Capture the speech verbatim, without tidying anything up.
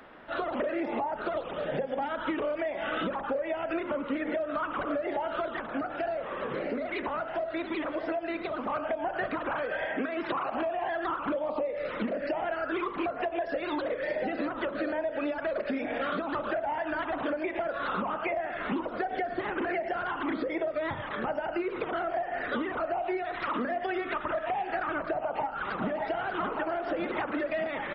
तो फिर इस बात को जज्बात की रो में या कोई आदमी तमसीद के उन्मान पर मेरी बात पर जब मत करे, मेरी बात को पीपी मुस्लिम लीग के उन्मान पर मत देखा जाए। मैं इस बात ले रहा हूँ आप लोगों से, ये चार आदमी उस मस्जिद में शहीद हुए जिस मस्जिद की मैंने बुनियादें रखी, जो मस्जिद आज नागम सुरंगी पर वाक़ है, मस्जिद के सेब में ये चार आदमी शहीद हो गए। आजादी का नाम है, ये आजादी है। मैं तो ये कपड़े पहन कर आना चाहता था, ये चार नौजवान शहीद कर दिए गए हैं।